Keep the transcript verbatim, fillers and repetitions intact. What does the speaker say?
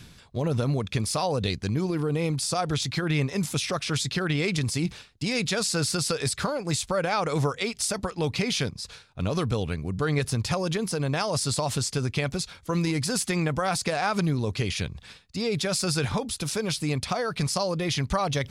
One of them would consolidate the newly renamed Cybersecurity and Infrastructure Security Agency. D H S says CISA is currently spread out over eight separate locations. Another building would bring its intelligence and analysis office to the campus from the existing Nebraska Avenue location. D H S says it hopes to finish the entire consolidation project